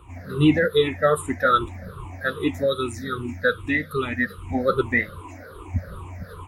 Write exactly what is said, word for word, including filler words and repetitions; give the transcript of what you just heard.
Neither aircraft returned, and it was assumed that they collided over the bay.